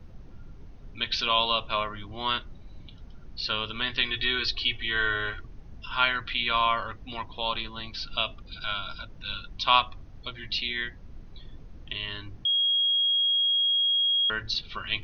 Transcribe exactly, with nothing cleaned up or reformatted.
mix it all up however you want. So the main thing to do is keep your higher P R or more quality links up uh, at the top of your tier, and words for anchor